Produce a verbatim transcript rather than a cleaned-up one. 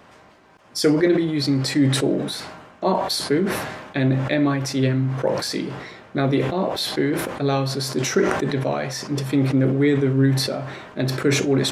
So we're going to be using two tools, ARPspoof and M I T M proxy. Now the ARPspoof allows us to trick the device into thinking that we're the router and to push all its